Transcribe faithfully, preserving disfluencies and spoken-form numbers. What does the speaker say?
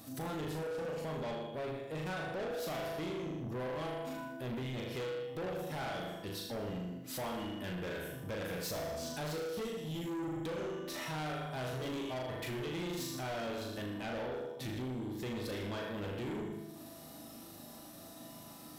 fun. It's so much fun. But like it had both sides. Being grown up and being a kid both have its own fun and benefit, benefit sides. As a kid, you don't have as many opportunities as an adult to do things that you might want to do.